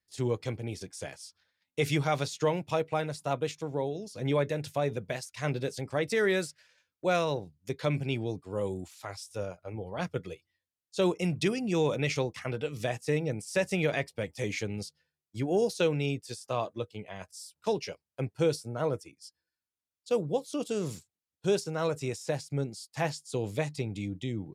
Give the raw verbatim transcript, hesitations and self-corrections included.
to a company's success. If you have a strong pipeline established for roles and you identify the best candidates and criterias, well, the company will grow faster and more rapidly. So in doing your initial candidate vetting and setting your expectations, you also need to start looking at culture and personalities. So what sort of personality assessments, tests, or vetting do you do